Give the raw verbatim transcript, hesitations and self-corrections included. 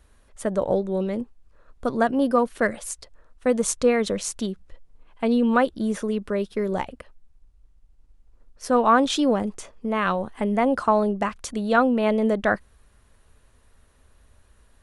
said the old woman, "but let me go first, for the stairs are steep, and you might easily break your leg." So on she went, now and then calling back to the young man in the dark.